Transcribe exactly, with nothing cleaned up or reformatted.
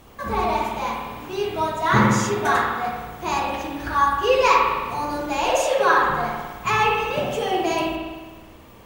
O tərəfdə bir qoca kişi vardı. Pərikin xalqı ilə onun nə işi vardı? Ərginin köynəyi